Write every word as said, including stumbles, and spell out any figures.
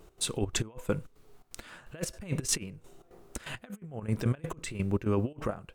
all too often. Let's paint the scene. Every morning, the medical team will do a ward round.